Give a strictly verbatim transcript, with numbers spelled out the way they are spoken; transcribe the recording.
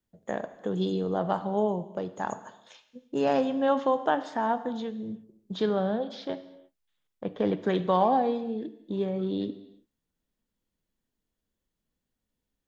Pra para o rio lavar roupa e tal. E aí meu avô passava de de lancha, aquele playboy, e aí